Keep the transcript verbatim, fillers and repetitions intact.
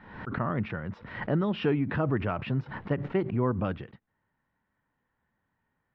for car insurance, and they'll show you coverage options that fit your budget.